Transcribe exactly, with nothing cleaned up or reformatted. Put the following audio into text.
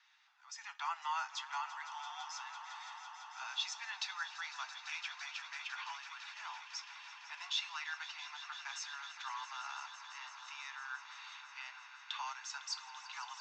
It was either Dawn Knotts or Dawn Rickles, and uh, she's been in two or three like major, major, major Hollywood films. And then she later became a professor of drama and theater and taught at some school in California.